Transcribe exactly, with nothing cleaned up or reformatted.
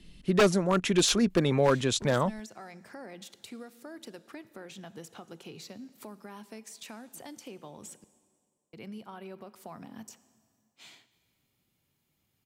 He doesn't want you to sleep anymore just now. Listeners are encouraged to refer to the print version of this publication for graphics, charts, and tables in the audiobook format.